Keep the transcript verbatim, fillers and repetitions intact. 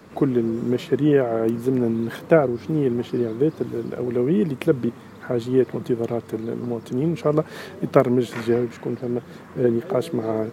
كل المشاريع يلزمنا نختاروا شنو هي المشاريع ذات الأولوية اللي تلبي حاجيات وانتظارات المواطنين. إن شاء الله إطار المجلس الجهوي باش يكون فما نقاش مع